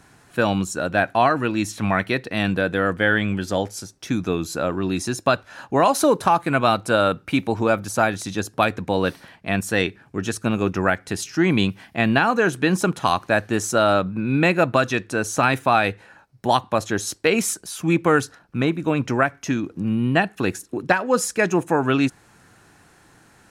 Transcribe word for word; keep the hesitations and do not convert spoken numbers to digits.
films uh, that are released to market, and uh, there are varying results to those uh, releases. But we're also talking about uh, people who have decided to just bite the bullet and say, we're just going to go direct to streaming. And now there's been some talk that this uh, mega budget uh, sci-fi blockbuster Space Sweepers may be going direct to Netflix. That was scheduled for release